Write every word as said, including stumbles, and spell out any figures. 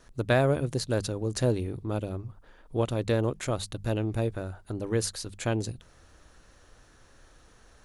The bearer of this letter will tell you, madame, what I dare not trust to pen and paper, and the risks of transit.